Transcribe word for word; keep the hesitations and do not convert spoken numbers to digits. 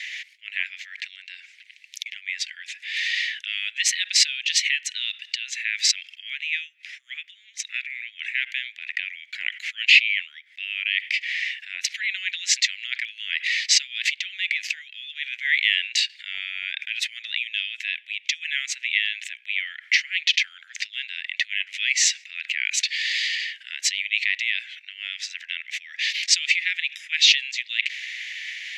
one half of Earth to Linda. You know me as Earth. Uh, this episode, just heads up, does have some audio problems. I don't know what happened, but it got all kind of crunchy and robotic. Uh, it's pretty annoying to listen to, I'm not going to lie. So if you don't make it through all the way to the very end, uh, I just wanted to let you know that we do announce at the end that we are trying to turn Earth to Linda into an advice podcast. Uh, it's a unique idea. No one else has ever done it before. So if you have any questions you'd like...